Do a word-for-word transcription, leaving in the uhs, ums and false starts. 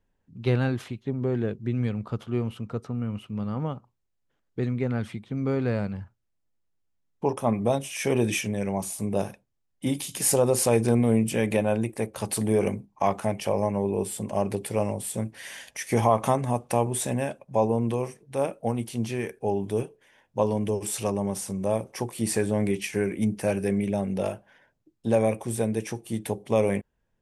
Genel fikrim böyle. Bilmiyorum katılıyor musun, katılmıyor musun bana ama benim genel fikrim böyle yani. Furkan, ben şöyle düşünüyorum aslında. İlk iki sırada saydığın oyuncuya genellikle katılıyorum. Hakan Çalhanoğlu olsun, Arda Turan olsun. Çünkü Hakan hatta bu sene Ballon d'Or'da on ikinci oldu. Ballon d'Or sıralamasında. Çok iyi sezon geçiriyor Inter'de, Milan'da. Leverkusen'de çok iyi toplar oynuyor.